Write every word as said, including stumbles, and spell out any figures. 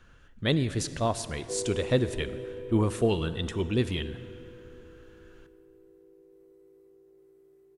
Many of his classmates stood ahead of him who have fallen into oblivion.